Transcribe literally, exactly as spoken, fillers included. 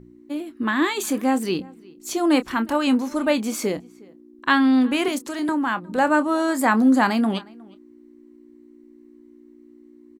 मा एसे गाज्रि, सेवनाय फानथाव एम्बुफोर बायदिसो। आं बे रेस्टुरेन्टाव माब्लाबाबो जामुं जानाय नंला।